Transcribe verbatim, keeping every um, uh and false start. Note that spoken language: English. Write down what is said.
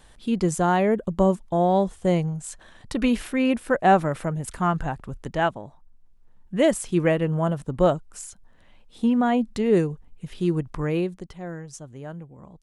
He desired, above all things, to be freed forever from his compact with the devil. This, he read in one of the books, he might do if he would brave the terrors of the underworld.